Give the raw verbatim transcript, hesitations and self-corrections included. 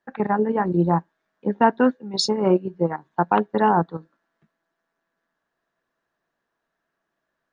Gauzak erraldoiak dira, ez datoz mesede egitera, zapaltzera datoz.